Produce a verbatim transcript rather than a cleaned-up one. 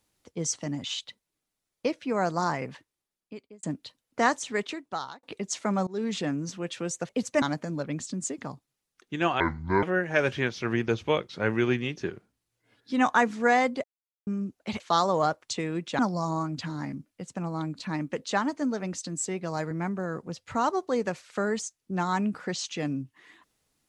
is finished. If you're alive, it isn't. That's Richard Bach. It's from Illusions, which was the, it's been Jonathan Livingston Seagull. You know, I've never had a chance to read those books. I really need to. You know, I've read um, a follow-up to John a long time. It's been a long time. But Jonathan Livingston Seagull, I remember, was probably the first non-Christian